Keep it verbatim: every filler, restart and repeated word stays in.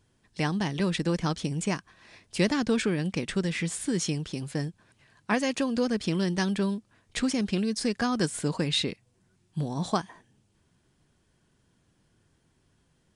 两百六十多条评价，绝大多数人给出的是四星评分。而在众多的评论当中，出现频率最高的词汇是魔幻。